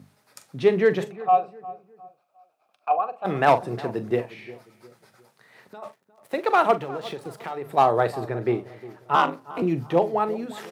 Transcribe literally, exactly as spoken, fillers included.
Ginger, just because I want it to melt into the dish. Now, think about how delicious this cauliflower rice is going to be. Um, and you don't want to use